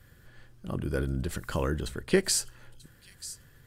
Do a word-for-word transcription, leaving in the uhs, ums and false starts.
I'll do that in a different color just for kicks.